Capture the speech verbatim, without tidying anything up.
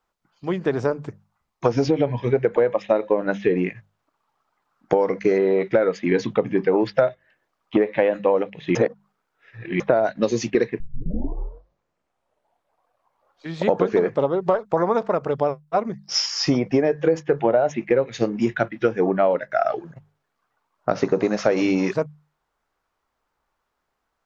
Muy interesante. Pues eso es lo mejor que te puede pasar con una serie. Porque, claro, si ves un capítulo y te gusta, quieres que hayan todos los posibles. Esta- no sé si quieres que... Sí, sí, o cuéntame, prefieres. para ver, va- por lo menos para prepararme. Sí, tiene tres temporadas y creo que son diez capítulos de una hora cada uno. Así que tienes O ahí sea,